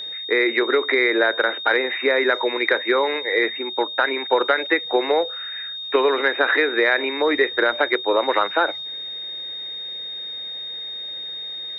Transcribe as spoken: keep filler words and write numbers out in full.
eh, yo creo que la transparencia y la comunicación es import- tan importante como todos los mensajes de ánimo y de esperanza que podamos lanzar.